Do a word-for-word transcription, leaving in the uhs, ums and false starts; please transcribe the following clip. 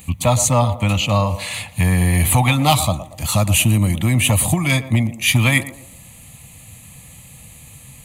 טסה, בין השאר פוגל נחל, אחד השירים הידועים שהפכו למין שירי